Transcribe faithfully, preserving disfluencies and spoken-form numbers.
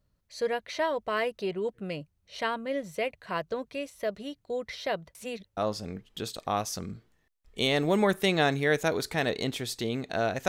सुरक्षा उपाय के रूप में, शामिल ज़ेड खातों के सभी कूटशब्द zero. Just awesome. And one more thing on here I thought was kind of interesting. Uh, I thought